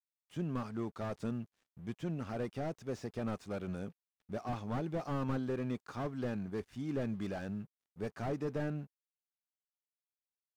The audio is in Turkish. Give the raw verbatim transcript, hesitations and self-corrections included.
tüm mahlukatın bütün harekat ve sekenatlarını ve ahval ve amallerini kavlen ve fiilen bilen ve kaydeden